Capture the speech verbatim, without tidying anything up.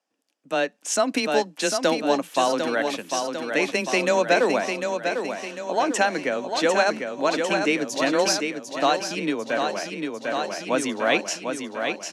But some people but just some don't want to follow directions. Follow directions. They think they know a better way. They know a better way. A long time ago, Joab, one of King David's generals, thought he knew a better way. Was he right? Was he right?